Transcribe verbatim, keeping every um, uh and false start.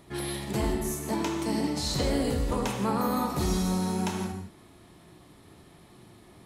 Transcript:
That's not the shape of my heart.